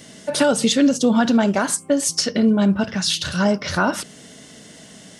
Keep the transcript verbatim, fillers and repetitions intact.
Klaus, wie schön, dass du heute mein Gast bist in meinem Podcast Strahlkraft.